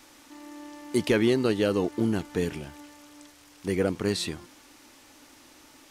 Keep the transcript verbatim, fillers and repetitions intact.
y que habiendo hallado una perla de gran precio,